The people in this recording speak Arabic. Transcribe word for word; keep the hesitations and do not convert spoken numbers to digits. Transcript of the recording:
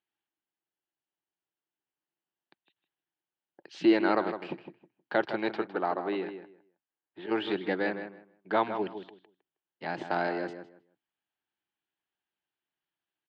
سي ان ارابيك، كارتون نتورك بالعربيه، جورج الجبان، جامبل. يا سا يا